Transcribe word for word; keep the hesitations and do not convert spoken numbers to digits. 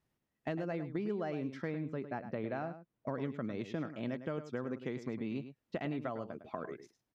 And then I relay and translate that data or information or anecdotes, whatever the case may be, to any relevant parties.